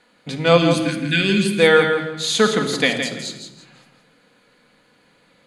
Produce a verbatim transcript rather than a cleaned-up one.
knows, knows their circumstances.